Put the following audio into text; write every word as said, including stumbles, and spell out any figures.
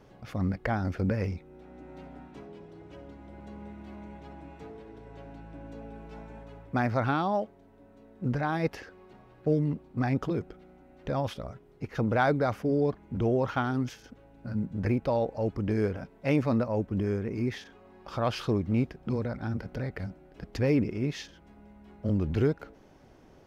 van de K N V B. Mijn verhaal draait om mijn club, Telstar. Ik gebruik daarvoor doorgaans een drietal open deuren. Een van de open deuren is, gras groeit niet door eraan te trekken. De tweede is, onder druk